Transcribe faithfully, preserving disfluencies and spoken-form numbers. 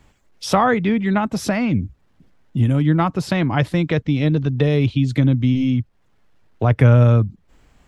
sorry, dude, you're not the same. You know, you're not the same. I think at the end of the day, he's going to be like a